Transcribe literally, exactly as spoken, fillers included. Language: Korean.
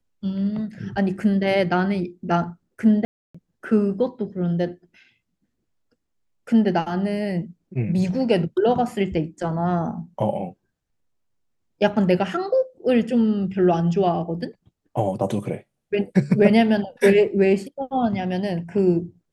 음, 아니, 근데 나는, 나, 근데 그것도 그런데, 근데 나는 음, 미국에 놀러 갔을 때 있잖아. 어, 어, 약간 내가 한국을 좀 별로 안 좋아하거든? 어, 나도 그래. 왜, 왜냐면, 왜, 왜 싫어하냐면은 그